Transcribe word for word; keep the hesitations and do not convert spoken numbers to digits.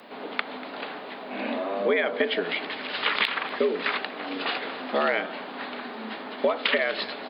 We have pictures. Cool. All right. What test